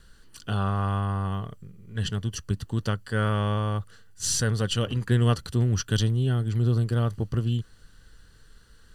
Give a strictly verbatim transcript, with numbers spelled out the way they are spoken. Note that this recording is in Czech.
a než na tu třpytku, tak a, jsem začal inklinovat k tomu muškaření a když mi to tenkrát poprvé